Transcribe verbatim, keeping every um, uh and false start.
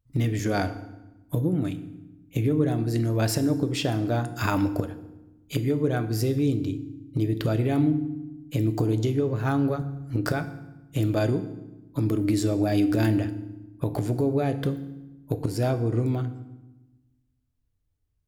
n'ebijwaro. Obumwe ebyoburambuzi noobaasa n'okubishanga aha mukura. Ebyoburambuzi ebindi nibitwariramu emikoro gy'ebyobuhangwa nka embaru omu burugizwa bwa Uganda, okuvuga obwato, okuzaaba oruruma,